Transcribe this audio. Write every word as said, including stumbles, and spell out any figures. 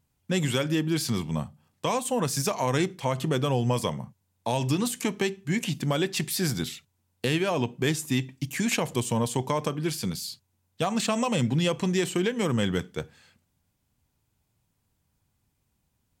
Ne güzel diyebilirsiniz buna. Daha sonra sizi arayıp takip eden olmaz ama. Aldığınız köpek büyük ihtimalle çipsizdir. Eve alıp besleyip iki üç hafta sonra sokağa atabilirsiniz. Yanlış anlamayın, bunu yapın diye söylemiyorum elbette.